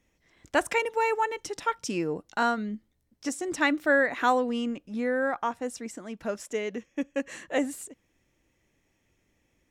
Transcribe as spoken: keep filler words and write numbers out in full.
that's kind of why I wanted to talk to you. Um, just in time for Halloween, your office recently posted a